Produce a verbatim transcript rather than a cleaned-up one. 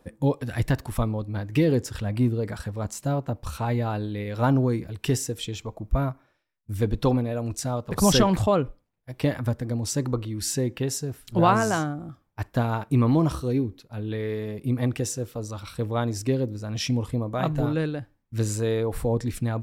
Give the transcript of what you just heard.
הייתה תקופה מאוד מאתגרת, צריך להגיד, רגע, חברת סטארט-אפ חיה על runway, על כסף שיש בקופה, ובתור מנהל המוצר אתה עוסק... כמו שעון חול. כן, ואתה גם עוסק בגיוסי כסף. וואלה. אתה עם המון אחריות, על אם אין כסף, אז החברה נסגרת, וזה אנשים הולכים הביתה. אבוללה. וזה הופעות לפני